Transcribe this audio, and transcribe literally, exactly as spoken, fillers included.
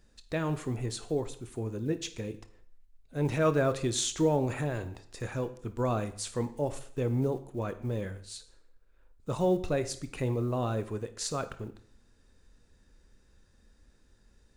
down from his horse before the Lich Gate, and held out his strong hand to help the brides from off their milk-white mares. The whole place became alive with excitement.